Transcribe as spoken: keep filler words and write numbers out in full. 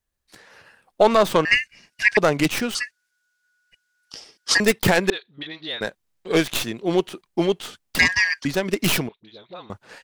Ondan sonra oradan geçiyorsun. Şimdi kendi birinci yani öz kişiliğin umut umut diyeceğim, bir de iş umut diyeceğim, tamam mı?